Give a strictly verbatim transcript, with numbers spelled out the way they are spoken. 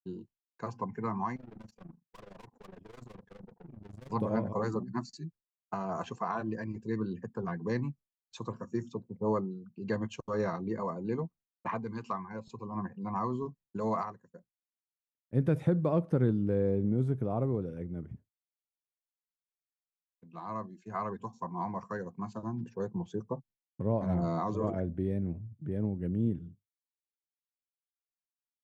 كاستم كده معين لنفسي أنا، ولا روك ولا جاز ولا الكلام ده كله. بالظبط. اظبط اه انا اه ايكولايزر بنفسي، آه، اشوف اعلي انهي تريبل الحته اللي عجباني، الصوت الخفيف، الصوت اللي هو الجامد شويه اعليه او اقلله لحد ما يطلع معايا الصوت اللي انا اللي انا عاوزه اللي هو اعلى كفاءه. انت تحب اكتر ال- الميوزك العربي ولا الاجنبي؟ العربي فيه عربي تحفه مع عمر خيرت مثلا بشويه موسيقى. رائع. آه، عاوز اقول رائع، لك البيانو بيانو جميل.